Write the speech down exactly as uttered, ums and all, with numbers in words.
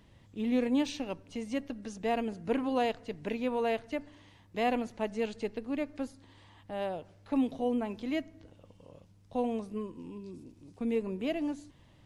Үйлеріне шығып, тездетіп біз бәріміз бір болайық деп, бірге болайық деп, бәріміз поддерживать ету керекпіз. Кім қолынан келеді, қолыңыздың көмегін беріңіз.